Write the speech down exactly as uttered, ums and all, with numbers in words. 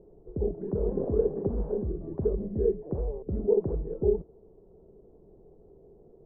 Open on your presents until your tummy aches. You are one year old.